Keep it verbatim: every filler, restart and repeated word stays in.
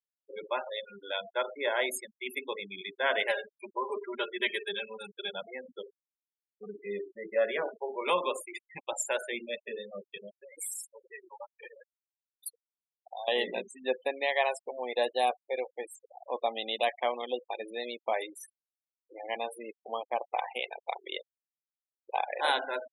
Lo que pasa en la Antártida hay científicos y militares, supongo que uno tiene que tener un entrenamiento, porque me quedaría un poco loco si pasase seis meses de noche, no sé. Ay, sí, yo tenía ganas como ir allá, pero pues, o también ir a cada uno de los bares de mi país. Tenía ganas de ir como a Cartagena también. Ah,